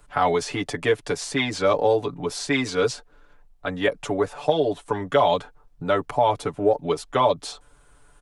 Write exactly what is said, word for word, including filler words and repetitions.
How was he to give to Caesar all that was Caesar's, and yet to withhold from God no part of what was God's?